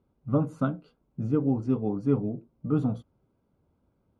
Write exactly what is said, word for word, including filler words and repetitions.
vingt-cinq, zéro zéro zéro Besançon